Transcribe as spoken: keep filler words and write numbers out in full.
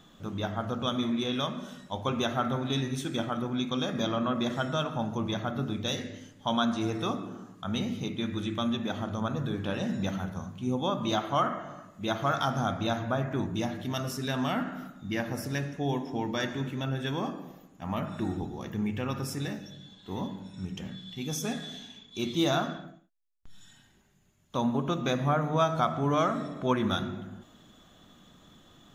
তো ব্যাসাৰ্ধটো আমি উলিয়াই লম অকল ব্যাসাৰ্ধ বুলি লিখিছো ব্যাসাৰ্ধ বুলি ক'লে বেলনৰ ব্যাসাৰ্ধ আৰু শংকুৰ ব্যাসাৰ্ধ দুইটাই সমান যেহেতু আমি হেতুৱে বুজি পাম যে ব্যাসাৰ্ধ মানে দুইটাৰে ব্যাসাৰ্ধ কি হ'ব ব্যাসৰ ব্যাসৰ আধা ব্যাস বাই দুই ব্যাস কিমান আছিল আমাৰ ব্যাস আছিল চাৰি চাৰি বাই দুই কিমান হৈ যাব আমাৰ দুই হ'ব এটো মিটাৰত আছিল তো মিটাৰ ঠিক আছে এতিয়া তম্বুটোত ব্যৱহাৰ হোৱা কাপোৰৰ পৰিমাণ